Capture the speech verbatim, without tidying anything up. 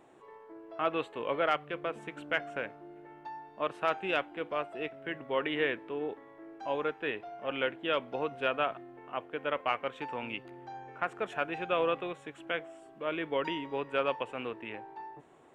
हाँ दोस्तों, अगर आपके पास सिक्स पैक्स है और साथ ही आपके पास एक फिट बॉडी है तो औरतें और लड़कियां बहुत ज़्यादा आपके तरफ आकर्षित होंगी। खासकर शादीशुदा औरतों को सिक्स पैक्स वाली बॉडी बहुत ज़्यादा पसंद होती है।